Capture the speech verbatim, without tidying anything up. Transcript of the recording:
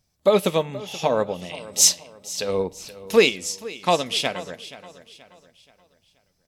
Both of them Both horrible of them names. Horrible. So, please, call them Shadowgrip.